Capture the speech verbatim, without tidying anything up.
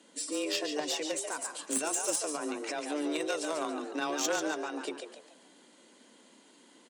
zmniejsza dla siebie stawki. Zastosowanie klauzul niedozwolonych nałożyłem na banki